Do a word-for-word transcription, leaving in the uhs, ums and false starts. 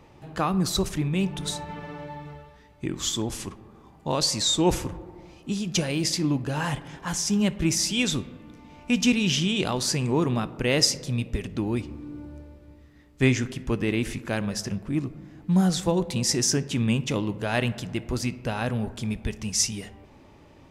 calme os sofrimentos. Eu sofro, ó oh, se sofro, ide a esse lugar, assim é preciso, e dirigi ao Senhor uma prece que me perdoe. Vejo que poderei ficar mais tranquilo, mas volto incessantemente ao lugar em que depositaram o que me pertencia.